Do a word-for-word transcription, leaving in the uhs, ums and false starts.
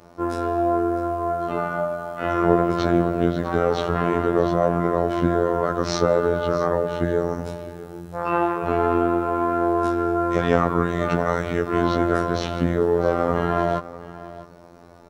I wanted to tell you what music does for me, because I really don't feel like a savage, and I don't feel any outrage when I hear music. I just feel uh,